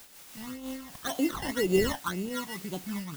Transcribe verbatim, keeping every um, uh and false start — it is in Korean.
아, 이거 얘 아니어도 대답하는 거